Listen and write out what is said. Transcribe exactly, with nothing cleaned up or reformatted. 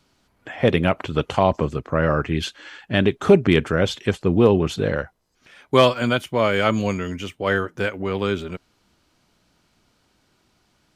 heading up to the top of the priorities, and it could be addressed if the will was there. Well, and that's why I'm wondering just where that will is. And